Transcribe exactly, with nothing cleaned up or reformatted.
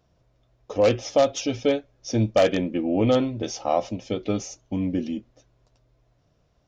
Kreuzfahrtschiffe sind bei den Bewohnern des Hafenviertels unbeliebt.